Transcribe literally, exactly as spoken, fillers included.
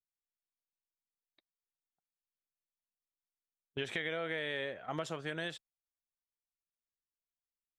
Yo es que creo que ambas opciones